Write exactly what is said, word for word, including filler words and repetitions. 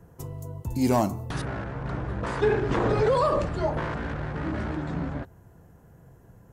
ایران.